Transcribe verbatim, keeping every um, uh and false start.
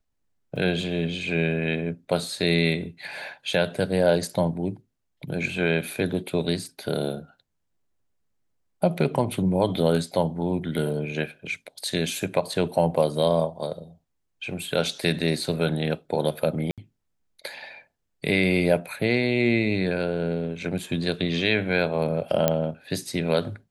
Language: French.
Euh, j'ai, j'ai passé, j'ai atterri à Istanbul. J'ai fait le touriste, euh, un peu comme tout le monde à Istanbul. Euh, j'ai, je parti, je suis parti au Grand Bazar. Euh, je me suis acheté des souvenirs pour la famille. Et après, euh, je me suis dirigé vers euh, un festival